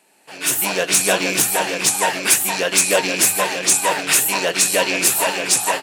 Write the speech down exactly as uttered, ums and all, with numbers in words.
Yadi yadi yadi yadi yadi yadi yadi yadi yadi yadi yadi yadi yadi.